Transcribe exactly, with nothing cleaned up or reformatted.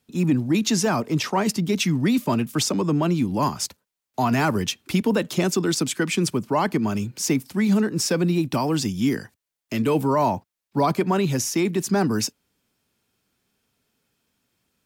even reaches out and tries to get you refunded for some of the money you lost. On average, people that cancel their subscriptions with Rocket Money save three hundred seventy-eight dollars a year. And overall, Rocket Money has saved its members